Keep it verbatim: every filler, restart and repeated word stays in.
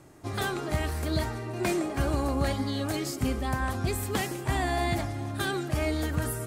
عم اخلق من اول وجديد ع اسمك